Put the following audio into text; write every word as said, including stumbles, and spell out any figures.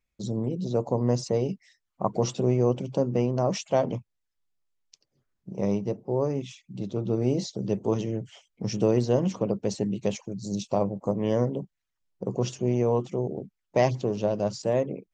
Estados Unidos, eu comecei a construir outro também na Austrália. E aí, depois de tudo isso, depois de uns dois anos, quando eu percebi que as coisas estavam caminhando, eu construí outro perto já da série.